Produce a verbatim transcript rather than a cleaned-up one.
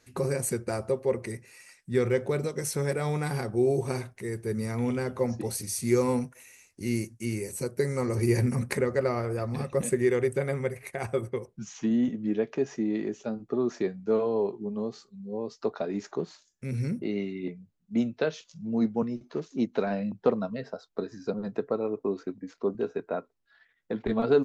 de acetato porque yo recuerdo que esos eran unas agujas que tenían una Sí. composición y, y esa tecnología no creo que la vayamos a conseguir ahorita en el mercado. Sí, mira que sí están produciendo unos, unos tocadiscos Ujú. eh, vintage muy bonitos y traen tornamesas precisamente para reproducir discos de acetato. El tema es el